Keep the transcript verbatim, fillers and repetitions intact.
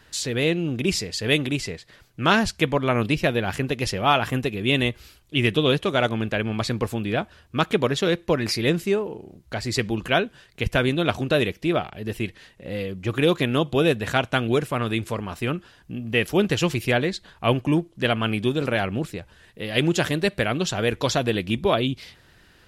se ven grises, se ven grises. Más que por la noticia de la gente que se va, la gente que viene y de todo esto que ahora comentaremos más en profundidad, más que por eso es por el silencio casi sepulcral que está habiendo en la junta directiva. Es decir, eh, yo creo que no puedes dejar tan huérfano de información de fuentes oficiales a un club de la magnitud del Real Murcia. Eh, hay mucha gente esperando saber cosas del equipo, hay...